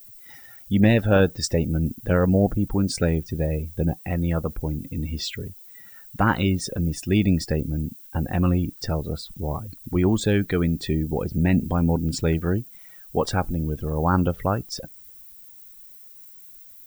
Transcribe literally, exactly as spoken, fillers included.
You may have heard the statement, there are more people enslaved today than at any other point in history. That is a misleading statement, and Emily tells us why. We also go into what is meant by modern slavery, what's happening with Rwanda flights.